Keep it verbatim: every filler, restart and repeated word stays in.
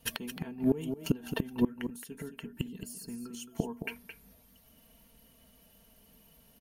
Lifting and weightlifting were considered to be a single sport.